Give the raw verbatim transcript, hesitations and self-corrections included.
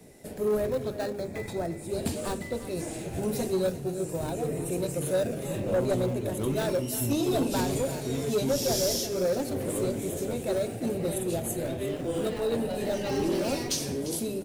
Pruebo totalmente cualquier acto que un servidor público haga, tiene que ser obviamente castigado. Sin embargo, tiene que haber pruebas suficientes, tiene que haber investigación. No puedo emitir a una opinión si